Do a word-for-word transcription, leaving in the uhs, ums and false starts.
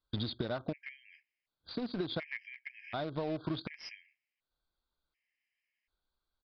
de esperar com sem se deixar raiva ou frustração.